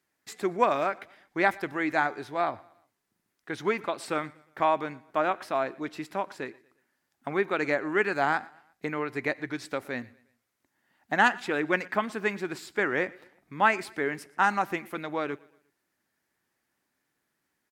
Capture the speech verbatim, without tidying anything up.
to work, we have to breathe out as well. Because we've got some carbon dioxide, which is toxic. And we've got to get rid of that in order to get the good stuff in. And actually, when it comes to things of the Spirit, my experience, and I think from the Word of